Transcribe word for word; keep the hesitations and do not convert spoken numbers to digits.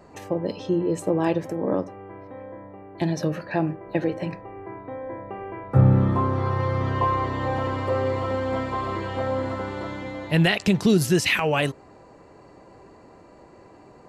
that he is the light of the world and has overcome everything. And that concludes this How I